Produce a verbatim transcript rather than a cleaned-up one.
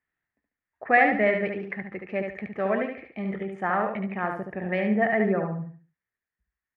Quel veva il catechet catolic endrizzau en casa pervenda a Glion.